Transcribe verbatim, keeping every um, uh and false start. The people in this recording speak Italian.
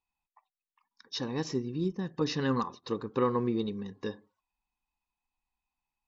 C'è Ragazze di vita e poi ce n'è un altro che però non mi viene in mente.